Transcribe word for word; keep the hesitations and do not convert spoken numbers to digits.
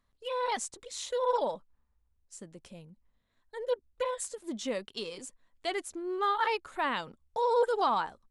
"Yes, to be sure," said the king. "And the best of the joke is that it's my crown all the while.